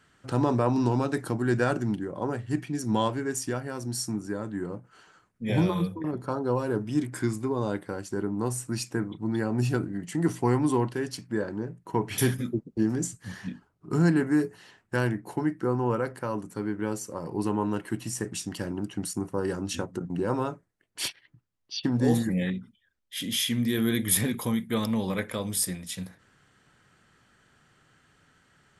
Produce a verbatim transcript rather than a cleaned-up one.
Tamam ben bunu normalde kabul ederdim diyor ama hepiniz mavi ve siyah yazmışsınız ya diyor. Ondan Ya sonra kanka var ya bir kızdı bana arkadaşlarım. Nasıl işte bunu yanlış yazıyor. Çünkü foyamız ortaya çıktı yani. Kopya ettiğimiz. Öyle bir yani komik bir an olarak kaldı. Tabii biraz aa, o zamanlar kötü hissetmiştim kendimi. Tüm sınıfa yanlış yaptım diye ama şimdi iyi. olsun yani. Ş- şimdiye böyle güzel komik bir anı olarak kalmış senin için.